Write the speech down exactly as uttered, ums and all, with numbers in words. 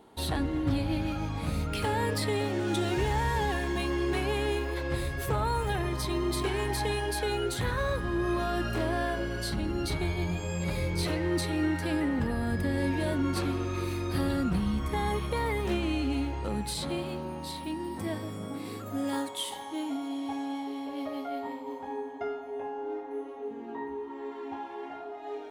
山野看清这月明明，风儿轻轻轻轻唱我的情情，轻轻听我的愿景和你的愿意，哦，轻轻的老去。